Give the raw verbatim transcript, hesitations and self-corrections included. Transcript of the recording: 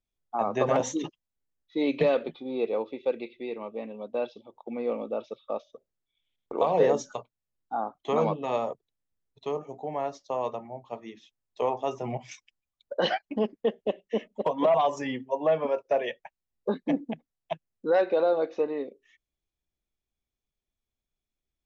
آه عندنا طبعا في أصلا. في جاب كبير او في فرق كبير ما بين المدارس الحكوميه والمدارس الخاصه. كل اه واحده يا عندها اسطى، اه بتوع نمط. ال- بتوع الحكومة يا اسطى دمهم خفيف، بتوع الخاص دمهم والله العظيم، والله ما بتريق. لا كلامك سليم.